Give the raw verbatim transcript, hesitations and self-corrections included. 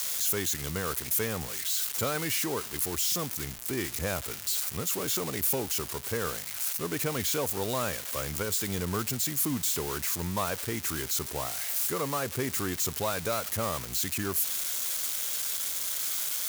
is facing American families. Time is short before something big happens, and that's why so many folks are preparing. They're becoming self-reliant by investing in emergency food storage from My Patriot Supply. Go to my patriot supply dot com and secure